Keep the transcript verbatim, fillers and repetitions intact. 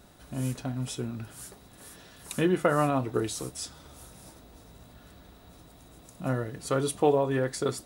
anytime soon. Maybe if I run out of bracelets. Alright, so I just pulled all the excess